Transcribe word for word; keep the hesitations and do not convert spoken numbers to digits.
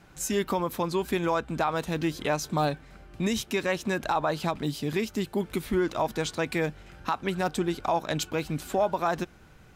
Ziel komme von so vielen Leuten. Damit hätte ich erstmal nicht gerechnet, aber ich habe mich richtig gut gefühlt auf der Strecke, habe mich natürlich auch entsprechend vorbereitet.